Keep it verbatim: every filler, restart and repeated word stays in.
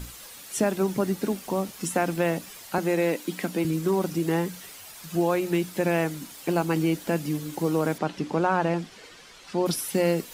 Serve un po' di trucco? Ti serve avere i capelli in ordine? Vuoi mettere la maglietta di un colore particolare? Forse